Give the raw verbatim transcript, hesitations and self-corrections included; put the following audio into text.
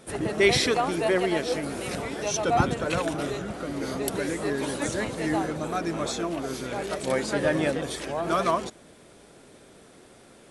They should be very ashamed. Justement, tout à l'heure, on a vu, comme mon collègue le disait, qu'il y a eu un moment d'émotion. Oui, c'est la mienne. Non, non.